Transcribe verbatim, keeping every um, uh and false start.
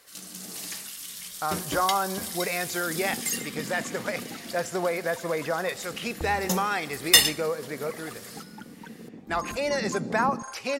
Um, John would answer yes, because that's the way that's the way that's the way John is. So keep that in mind as we as we go as we go through this. Now Cana is about ten